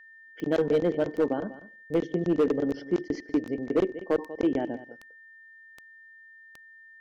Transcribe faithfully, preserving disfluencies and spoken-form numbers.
Finalment es van trobar més d'un miler de manuscrits escrits en grec, copte i àrab.